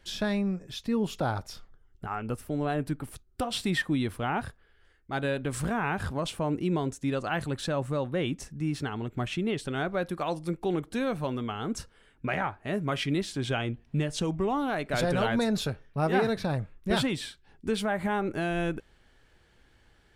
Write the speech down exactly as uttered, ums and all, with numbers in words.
zijn stilstaat? Nou, en dat vonden wij natuurlijk een fantastisch goede vraag. Maar de, de vraag was van iemand die dat eigenlijk zelf wel weet. Die is namelijk machinist. En dan hebben wij natuurlijk altijd een conducteur van de maand. Maar ja, hè, machinisten zijn net zo belangrijk er uiteraard. Zijn ook mensen, laten we ja, eerlijk zijn. Ja. Precies. Dus wij gaan... Uh,